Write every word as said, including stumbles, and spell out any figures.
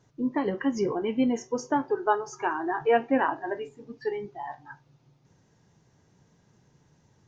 In tale occasione viene spostato il vano scala e alterata la distribuzione interna.